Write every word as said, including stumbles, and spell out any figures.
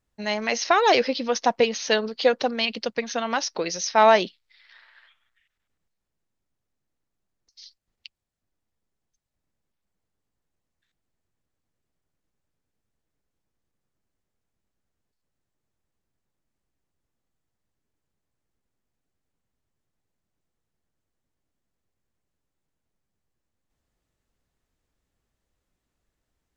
né? Mas fala aí o que que você tá pensando, que eu também aqui tô pensando umas coisas. Fala aí.